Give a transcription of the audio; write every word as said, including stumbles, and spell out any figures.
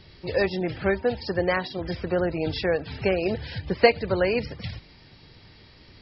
Urgent improvements to the National Disability Insurance Scheme. The sector believes